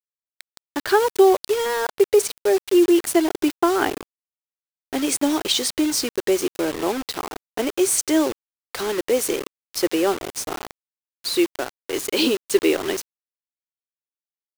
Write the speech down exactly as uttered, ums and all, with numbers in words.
I kind of thought, yeah, I'll be busy for a few weeks and it'll be fine. And it's not, it's just been super busy for a long time. And it is still kind of busy, to be honest, like, super busy, to be honest.